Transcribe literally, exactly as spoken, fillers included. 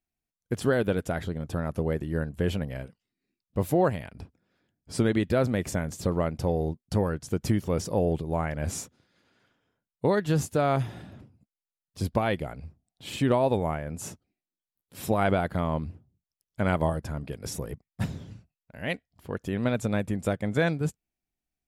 it's rare that it's actually going to turn out the way that you're envisioning it beforehand. So maybe it does make sense to run to- towards the toothless old lioness, or just uh, just buy a gun, shoot all the lions, fly back home, and have a hard time getting to sleep. All right, fourteen minutes and nineteen seconds in. This